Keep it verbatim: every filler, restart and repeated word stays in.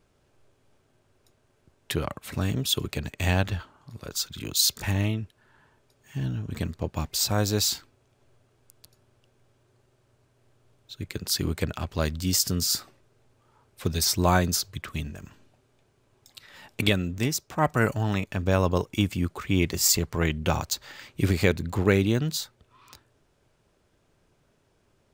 to our flame. So we can add, let's use span, and we can pop up sizes. So you can see we can apply distance for these lines between them. Again, this property only available if you create a separate dot. If you have the gradient,